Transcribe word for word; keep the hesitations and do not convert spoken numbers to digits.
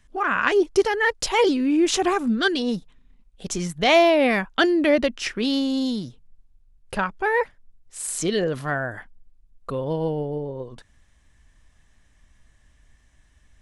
Why, did I not tell you you should have money? It is there, under the tree. Copper, silver, gold.